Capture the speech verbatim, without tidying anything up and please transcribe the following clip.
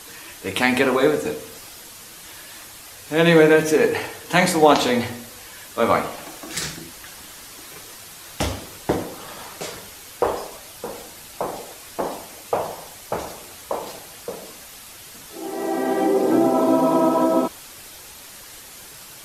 They can't get away with it. Anyway, that's it. Thanks for watching. Bye bye.